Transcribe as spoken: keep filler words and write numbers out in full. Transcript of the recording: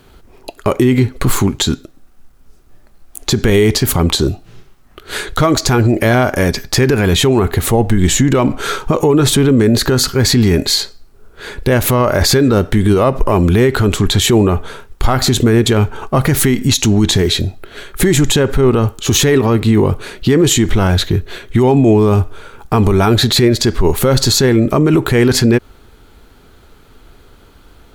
og ikke på fuld tid. Tilbage til fremtiden. Kongstanken er, at tætte relationer kan forebygge sygdom og understøtte menneskers resiliens. Derfor er centret bygget op om lægekonsultationer, praksismanager og café i stueetagen, fysioterapeuter, socialrådgiver, hjemmesygeplejerske, jordmoder, ambulancetjeneste på første salen og med lokaler til net.